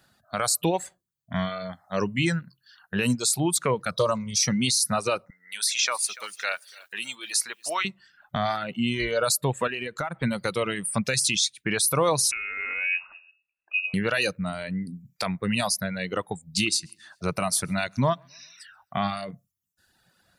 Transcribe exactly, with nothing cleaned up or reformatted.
Ростов, Рубин, Леонида Слуцкого, которым еще месяц назад не восхищался только ленивый или слепой, и Ростов Валерия Карпина, который фантастически перестроился. Невероятно, там поменялось, наверное, игроков десять за трансферное окно.